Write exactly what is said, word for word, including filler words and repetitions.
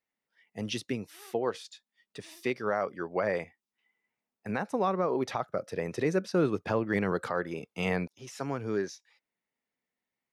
and just being forced to figure out your way. And that's a lot about what we talk about today. And today's episode is with Pellegrino Riccardi. And he's someone who is